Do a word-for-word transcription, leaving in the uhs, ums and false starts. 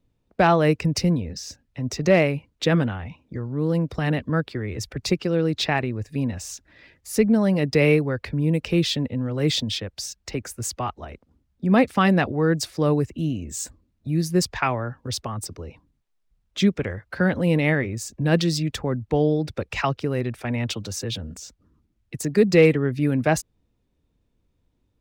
Ballet continues, and today, Gemini, your ruling planet Mercury, is particularly chatty with Venus, signaling a day where communication in relationships takes the spotlight. You might find that words flow with ease. Use this power responsibly. Jupiter, currently in Aries, nudges you toward bold but calculated financial decisions. It's a good day to review investments.